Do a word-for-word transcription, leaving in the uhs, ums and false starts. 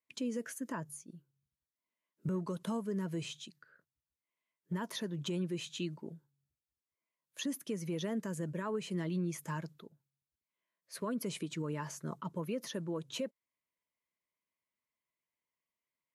Gdzieś z ekscytacji. Był gotowy na wyścig. Nadszedł dzień wyścigu. Wszystkie zwierzęta zebrały się na linii startu. Słońce świeciło jasno, a powietrze było ciepłe.